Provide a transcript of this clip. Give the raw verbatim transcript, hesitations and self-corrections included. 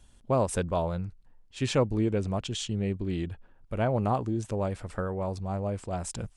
Well, said Balin, she shall bleed as much as she may bleed, but I will not lose the life of her whiles my life lasteth.